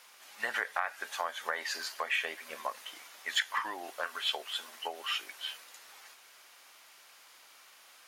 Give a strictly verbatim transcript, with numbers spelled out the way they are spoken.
Never advertise races by shaving a monkey. It's cruel and results in lawsuits.